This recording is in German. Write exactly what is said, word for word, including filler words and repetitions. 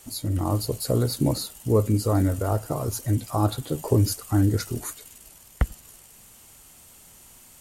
Nationalsozialismus wurden seine Werke als entartete Kunst eingestuft.